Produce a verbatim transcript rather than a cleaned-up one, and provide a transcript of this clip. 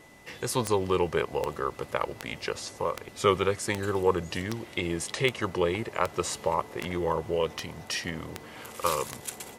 This one's a little bit longer, but that will be just fine. So the next thing you're going to want to do is take your blade at the spot that you are wanting to um,